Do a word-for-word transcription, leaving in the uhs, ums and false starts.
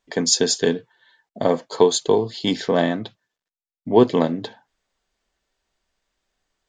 consisted of coastal heathland, woodland